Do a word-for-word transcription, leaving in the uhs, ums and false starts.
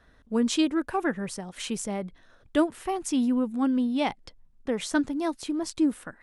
When she had recovered herself, she said, "Don't fancy you have won me yet. There's something else you must do first."